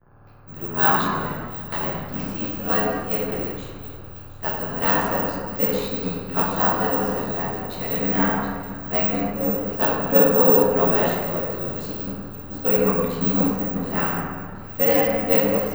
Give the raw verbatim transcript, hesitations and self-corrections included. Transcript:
Vážné, ale tisíc let je pryč. Tato hra se uskuteční dvacátého sedmého června venku za budovou nové školy Zubří, školy funkčního centra, které bude